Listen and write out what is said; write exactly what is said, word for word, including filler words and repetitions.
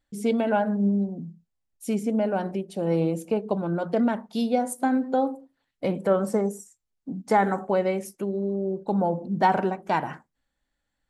Sí me lo han, sí, sí me lo han dicho, de, es que como no te maquillas tanto, entonces ya no puedes tú como dar la cara.